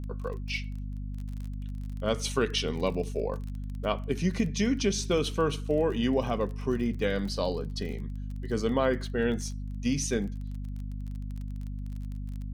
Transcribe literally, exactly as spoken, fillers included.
approach. That's friction, level four. Now, if you could do just those first four, you will have a pretty damn solid team. Because in my experience, decent